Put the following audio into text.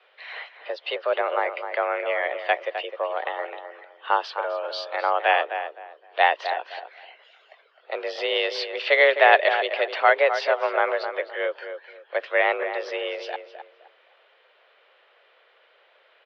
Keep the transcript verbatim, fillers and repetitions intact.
because people don't like going near infected people and hospitals and all that bad stuff and disease. We figured that if we could target several members of the group with random disease,